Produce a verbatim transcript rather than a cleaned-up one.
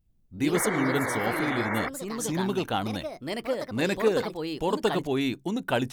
ദിവസം മുഴുവൻ സോഫയിലിരുന്ന് സിനിമകൾ കാണുന്നേ. നിനക്ക് നിനക്ക് പുറത്തൊക്കെ പോയി ഒന്ന് കളിച്ചു